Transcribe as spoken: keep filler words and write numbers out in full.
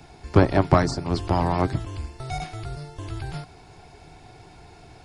but M. Bison was Balrog.